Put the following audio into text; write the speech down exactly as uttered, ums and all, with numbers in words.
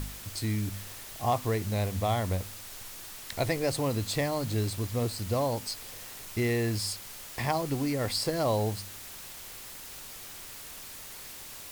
to operate in that environment. I think that's one of the challenges with most adults is how do we ourselves